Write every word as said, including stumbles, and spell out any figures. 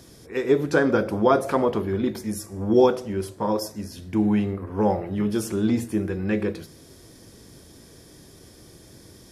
Every time that words come out of your lips is what your spouse is doing wrong. You're just listing the negatives.